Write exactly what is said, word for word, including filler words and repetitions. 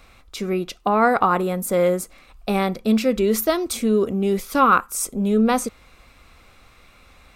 to reach our audiences and introduce them to new thoughts, new messages.